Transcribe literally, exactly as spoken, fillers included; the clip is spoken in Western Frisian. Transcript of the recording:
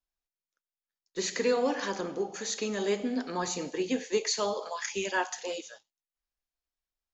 De skriuwer hat in boek ferskine litten mei syn briefwiksel mei Gerard Reven.